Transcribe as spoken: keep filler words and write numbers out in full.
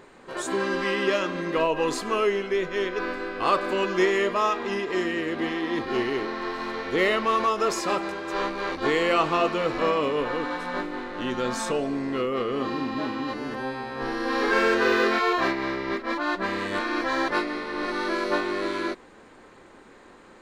Stod igen gav oss möjlighet att få leva i evighet. Det man hade sagt, det jag hade hört i den sången.